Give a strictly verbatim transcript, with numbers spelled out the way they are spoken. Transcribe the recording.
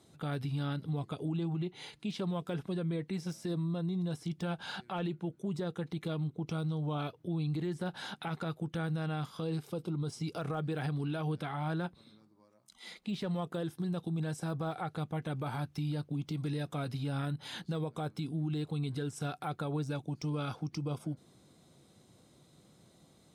Kadhian mwaka ule ule. Kisha mwaka elfu moja mia tisa themanini na sita alipokuja katika mkutano wa Uingereza akakutana na Khalifatul Masih Ar-Rabi rahimahullahu ta'ala. Kisha mwaka elfu mbili na kumi na saba akapata bahati ya kuitembelea Qadian, na wakati ule kwenye jalsa akaweza kutoa hutuba fupi